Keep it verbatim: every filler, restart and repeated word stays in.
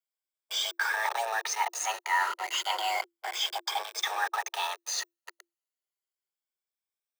She currently works at Zynga, where she, where she continues to work with games.